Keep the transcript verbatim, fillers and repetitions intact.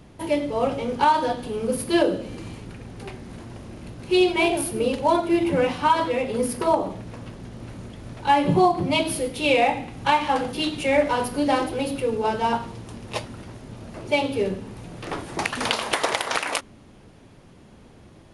basketball and other things too. He makes me want to try harder in school. I hope next year I have a teacher as good as Mister Wada. Thank you.